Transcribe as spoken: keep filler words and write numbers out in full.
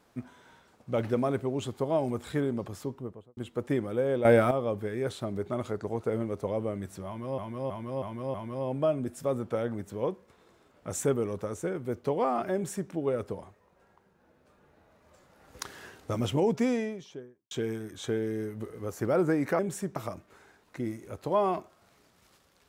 בהקדמה לפירוש התורה הוא מתחיל עם הפסוק בפרשת משפטים, עלה אלי ההרה ואהיה שם ואתנה לך את לוחות האבן והתורה והמצווה. אומר, אומר, אומר, אומר, אומר הרמב"ן, מצווה זה תרי"ג מצוות, עשה ולא תעשה, ותורה הם סיפורי התורה. והמשמעות היא ש... ש... ש... והסיבה לזה היא עיקר הם סיפחה. כי התורה